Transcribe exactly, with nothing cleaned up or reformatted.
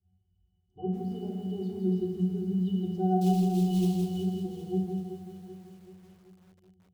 Repousser l'application de ce dispositif est un